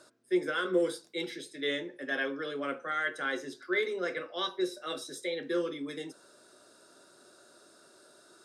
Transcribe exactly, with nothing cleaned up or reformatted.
things that I'm most interested in and that I really want to prioritize is creating like an office of sustainability within